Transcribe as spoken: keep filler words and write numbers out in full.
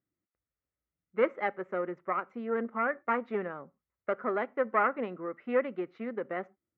This episode is brought to you in part by Juno, the collective bargaining group here to get you the best